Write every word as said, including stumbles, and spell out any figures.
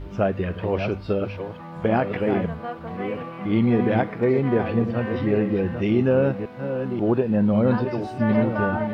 Zeit der Torschütze Berggren. Emil Berggren, der vierundzwanzigjährige Däne, wurde in der neunundsiebzigsten Minute